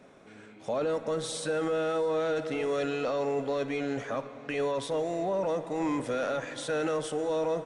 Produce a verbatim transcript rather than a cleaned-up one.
خلق السماوات والأرض بالحق وصوركم فأحسن صوركم